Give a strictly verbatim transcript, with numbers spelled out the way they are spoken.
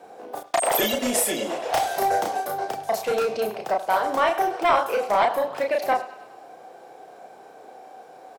BBC. Australian team के कप्तान Michael Clarke इस बार को क्रिकेट का